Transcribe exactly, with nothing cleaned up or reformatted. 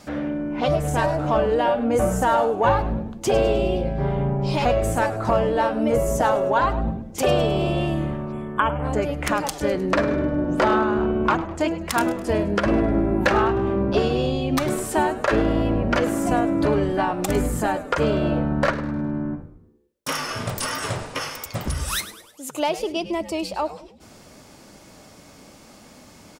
Hexacollamissawati, Hexacollamissawati. Atte katte nuva, atte katte nuva. I missa di, missa dulla, missa di. Das Gleiche geht natürlich auch